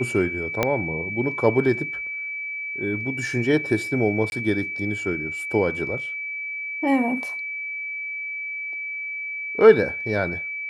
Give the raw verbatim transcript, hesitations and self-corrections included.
söylüyor, tamam mı? Bunu kabul edip e, bu düşünceye teslim olması gerektiğini söylüyor Stoacılar. Evet. Öyle yani.